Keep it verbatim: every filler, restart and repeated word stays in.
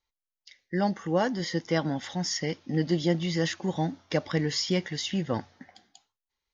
L'emploi de ce terme en français ne devient d'usage courant qu'après le siècle suivant.